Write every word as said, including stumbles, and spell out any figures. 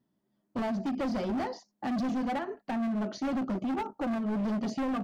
Les dites eines ens ajudaran tant en l'acció educativa com en l'orientació laboral.